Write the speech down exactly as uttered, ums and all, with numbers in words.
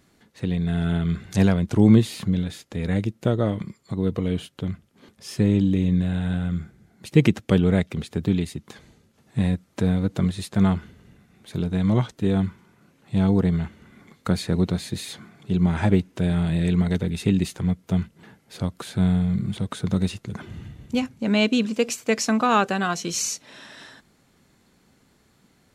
selline elevant ruumis, millest ei räägita, aga, aga võib-olla just selline, mis tekitab palju rääkimist ja tülisid. Et võtame siis täna selle teema lahti ja, ja uurime, kas ja kuidas siis ilma hävita ja, ja ilma kedagi sildistamata saaks, saaks seda käsitleda. Jah, ja meie piiblitekstideks on ka täna siis